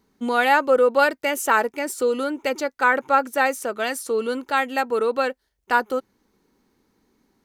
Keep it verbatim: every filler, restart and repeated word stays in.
मळ्या बरोबर तें सारकें सोलून तेचें काडपाक जाय सगळें सोलून काडल्या बरोबर तातूंत